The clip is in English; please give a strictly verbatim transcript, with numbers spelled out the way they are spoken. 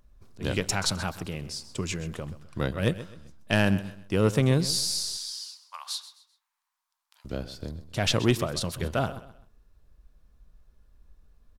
Like yeah. You get taxed on half the gains towards your income, right? Right. And the other thing is, what else? Investing. Cash out refis. Don't forget yeah. that.